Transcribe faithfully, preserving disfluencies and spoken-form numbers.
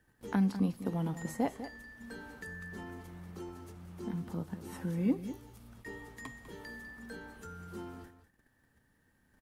underneath the one opposite and pull that through.